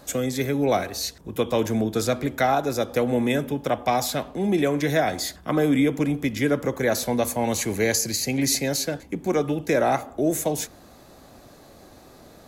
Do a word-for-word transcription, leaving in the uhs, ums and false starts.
ações irregulares. O total de multas aplicadas até o momento ultrapassa um milhão de reais, a maioria por impedir a procriação da fauna silvestre sem licença e por adulterar ou falsificar